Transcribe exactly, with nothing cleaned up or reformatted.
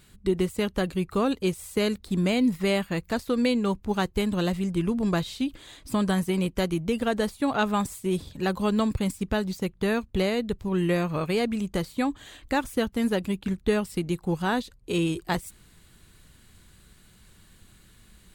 de desserte agricole et celles qui mènent vers Kasomeno pour atteindre la ville de Lubumbashi sont dans un état de dégradation avancée. L'agronome principal du secteur plaide pour leur réhabilitation car certains agriculteurs se découragent et